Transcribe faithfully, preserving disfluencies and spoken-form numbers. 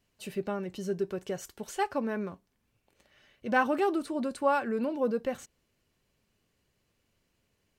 Tu fais pas un épisode de podcast pour ça quand même. Eh ben regarde autour de toi le nombre de personnes